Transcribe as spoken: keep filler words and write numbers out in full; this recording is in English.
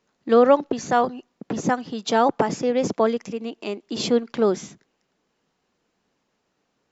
Lorong Pisang Pisang Hijau, Pasir Ris Polyclinic and Yishun Close